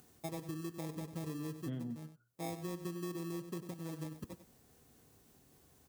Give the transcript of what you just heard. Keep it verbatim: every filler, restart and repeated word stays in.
दिल्ली पहुंचा था railway station. और जो दिल्ली रेलवे स्टेशन